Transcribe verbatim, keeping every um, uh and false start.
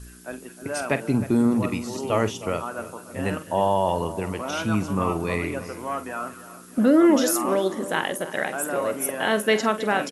expecting Boone to be starstruck and in all of their machismo ways. Boone just rolled his eyes at their exploits as they talked about